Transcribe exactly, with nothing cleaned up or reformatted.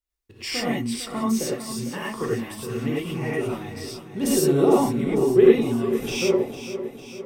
The trends, concepts and acronyms that are making headlines. Listen along, you will really know for sure.